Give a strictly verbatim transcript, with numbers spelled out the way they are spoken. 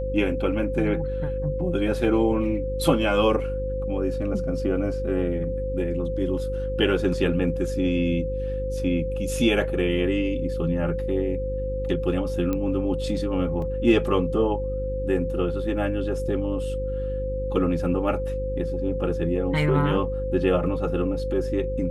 y eventualmente podría ser un soñador, como dicen las canciones eh, de los Beatles, pero esencialmente sí, sí quisiera creer y, y soñar que, que podríamos tener un mundo muchísimo mejor y de pronto dentro de esos cien años ya estemos colonizando Marte. Y eso sí me parecería un Ahí va. sueño de llevarnos a ser una especie